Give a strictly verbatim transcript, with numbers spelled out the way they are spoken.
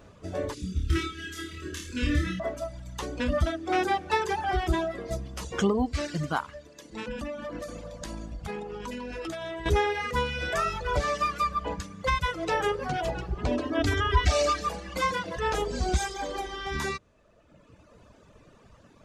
Klub dva.